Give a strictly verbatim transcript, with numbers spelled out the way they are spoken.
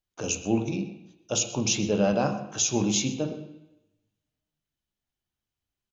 que es vulgui, es considerarà que sol·liciten